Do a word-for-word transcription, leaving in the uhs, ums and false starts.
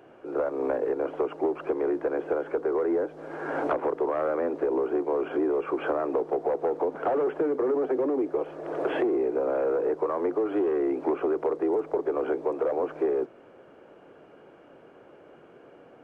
En estos clubes que militan estas categorías, afortunadamente los hemos ido subsanando poco a poco. ¿Habla usted de problemas económicos? Sí, económicos e incluso deportivos, porque nos encontramos que